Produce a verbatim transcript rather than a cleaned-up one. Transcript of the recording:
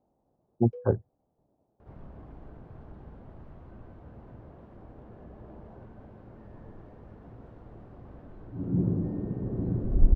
আচ্ছা।